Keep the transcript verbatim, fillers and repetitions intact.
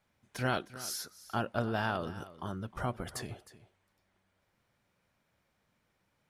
Drugs are allowed on the property.